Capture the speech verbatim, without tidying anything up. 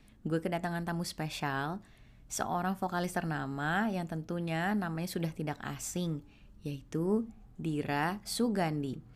gue kedatangan tamu spesial, seorang vokalis ternama yang tentunya namanya sudah tidak asing, yaitu Dira Sugandi.